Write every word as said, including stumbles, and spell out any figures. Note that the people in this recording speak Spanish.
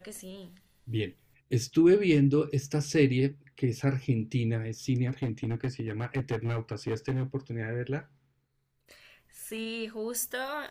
que sí. Bien, estuve viendo esta serie que es argentina, es cine argentino que se llama Eternauta. ¿Sí has tenido oportunidad de verla? Sí, justo